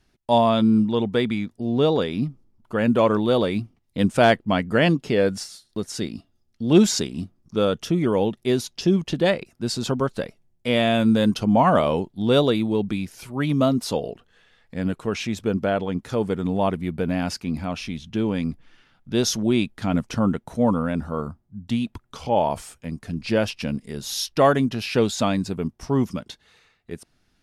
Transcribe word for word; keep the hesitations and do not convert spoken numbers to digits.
on little baby Lily, granddaughter Lily. In fact, my grandkids, let's see, Lucy, the two-year-old, is two today. This is her birthday. And then tomorrow, Lily will be three months old. And, of course, she's been battling COVID, and a lot of you have been asking how she's doing. This week kind of turned a corner, and her deep cough and congestion is starting to show signs of improvement. It's